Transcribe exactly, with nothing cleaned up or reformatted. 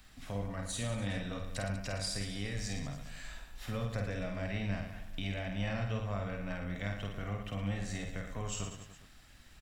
formazione l'ottantaseiesima flotta della Marina iraniana, dopo aver navigato per otto mesi e percorso